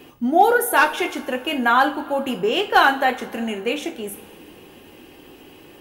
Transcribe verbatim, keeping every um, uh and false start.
ಮೂರು ಸಾಕ್ಷ್ಯ ಚಿತ್ರಕ್ಕೆ ನಾಲ್ಕು ಕೋಟಿ ಬೇಕಾ ಅಂತ ಚಿತ್ರ ನಿರ್ದೇಶಕಿ